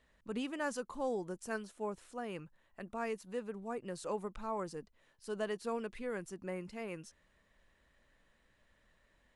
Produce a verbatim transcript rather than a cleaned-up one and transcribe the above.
But even as a coal that sends forth flame, and by its vivid whiteness overpowers it, so that its own appearance it maintains,